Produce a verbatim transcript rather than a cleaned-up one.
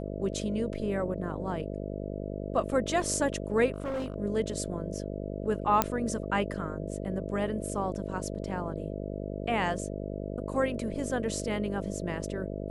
which he knew Pierre would not like, but for just such gratefully religious ones, with offerings of icons and the bread and salt of hospitality, as, according to his understanding of his master,